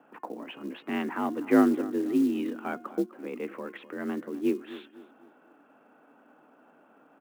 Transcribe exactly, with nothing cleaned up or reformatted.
of course, understand how the germs of disease are cultivated for experimental use.